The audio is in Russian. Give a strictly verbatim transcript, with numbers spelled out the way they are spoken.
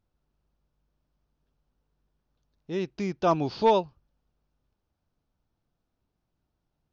Эй, ты там ушел?